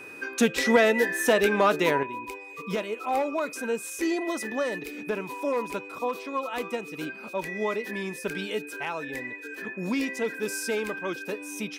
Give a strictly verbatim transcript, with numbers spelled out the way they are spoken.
to trend-setting modernity. Yet it all works in a seamless blend that informs the cultural identity of what it means to be Italian. We took the same approach to C.